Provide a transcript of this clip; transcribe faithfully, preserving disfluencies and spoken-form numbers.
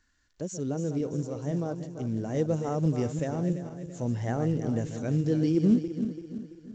dass solange wir unsere Heimat im Leibe haben, wir fern vom Herrn in der Fremde leben